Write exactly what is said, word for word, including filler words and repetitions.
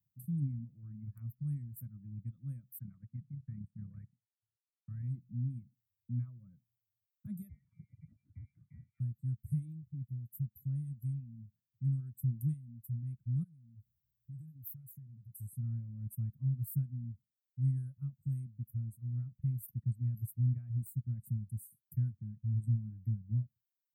team, or you have players that are really good at layups and now they can't do things, and you're like, all right, neat. Now what? I get like you're paying people to play a game in order to win, to make money. You're going to be frustrated if it's a scenario where it's like all of a sudden we're outplayed because, or we're outpaced because we have this one guy who's super excellent at this character and he's no longer good. Well,